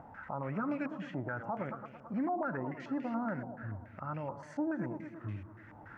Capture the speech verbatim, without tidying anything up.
あの山口市が多分今まで一番、うん、あのすぐに、うん